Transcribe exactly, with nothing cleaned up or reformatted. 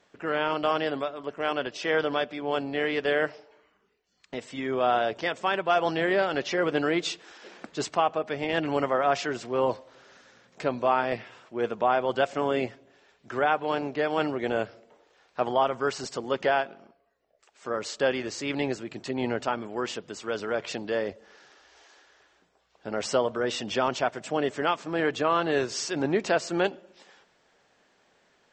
Look around on you. Look around at a chair. There might be one near you there. If you uh, can't find a Bible near you on a chair within reach, just pop up a hand and one of our ushers will come by with a Bible. Definitely grab one, get one. We're going to have a lot of verses to look at for our study this evening as we continue in our time of worship this Resurrection Day and our celebration. John chapter twenty. If you're not familiar, John is in the New Testament.